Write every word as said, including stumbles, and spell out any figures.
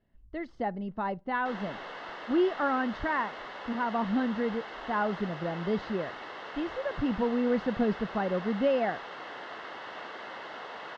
There's seventy-five thousand. We are on track to have one hundred thousand of them this year. These are the people we were supposed to fight over there.